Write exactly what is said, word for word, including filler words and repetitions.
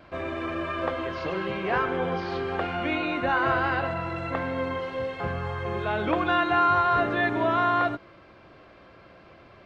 Que solíamos mirar, la luna la llegó a